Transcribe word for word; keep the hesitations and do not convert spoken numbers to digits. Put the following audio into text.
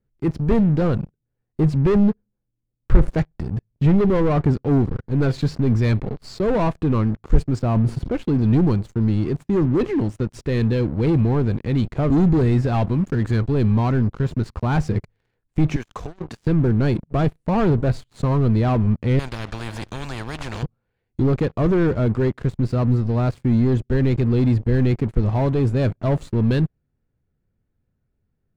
It's been done. It's been perfected. Jingle Bell Rock is over, and that's just an example. So often on Christmas albums, especially the new ones for me, it's the originals that stand out way more than any cover. Bublé's album, for example, a modern Christmas classic, features Cold December Night, by far the best song on the album, and I believe the only original. You look at other uh, great Christmas albums of the last few years, Bare Naked Ladies, Bare Naked for the Holidays, they have Elf's Lament.